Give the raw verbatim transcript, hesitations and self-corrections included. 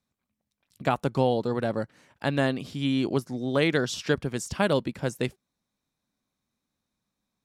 got the gold or whatever. And then he was later stripped of his title because they